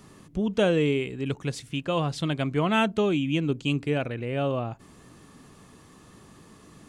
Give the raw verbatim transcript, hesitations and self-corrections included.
puta de, de los clasificados a zona campeonato y viendo quién queda relegado a,